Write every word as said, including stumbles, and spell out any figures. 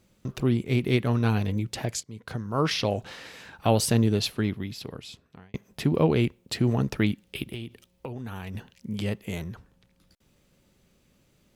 three eight eight zero nine and you text me commercial, I will send you this free resource. All right, two oh eight, two one three, eight eight zero nine. Get in.